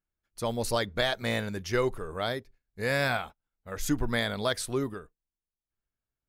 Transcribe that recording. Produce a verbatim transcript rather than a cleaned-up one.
It's almost like Batman and the Joker, right? Yeah, or Superman and Lex Luger.